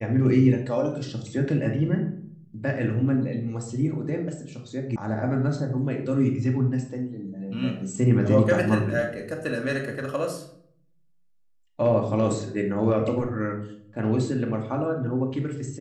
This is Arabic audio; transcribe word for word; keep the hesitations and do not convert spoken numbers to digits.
يعملوا ايه؟ يرجعوا لك الشخصيات القديمه بقى، اللي هم الممثلين قدام بس بشخصيات جديده، على امل مثلا ان هم يقدروا يجذبوا الناس تاني لل- لل- امم. للسينما طب هو تاني بتاعت كابتن مارفل آه، يعني. كابتن امريكا كده خلاص؟ اه خلاص، لان هو يعتبر كان وصل لمرحله ان هو كبر في السن.